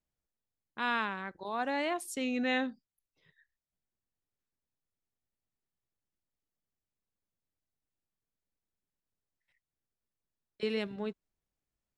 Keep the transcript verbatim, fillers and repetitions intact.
Ah, agora é assim, né? Ele é muito.